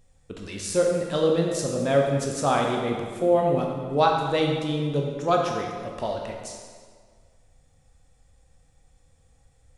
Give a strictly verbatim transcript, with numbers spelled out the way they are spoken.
At least certain elements of American society may perform what, what they deem the drudgery of politics.